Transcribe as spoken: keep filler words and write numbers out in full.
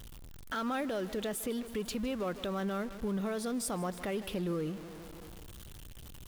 আমাৰ দলটোত আছিল পৃথিৱীৰ বৰ্তমানৰ পোন্ধৰজন চমৎকাৰী খেলুৱৈ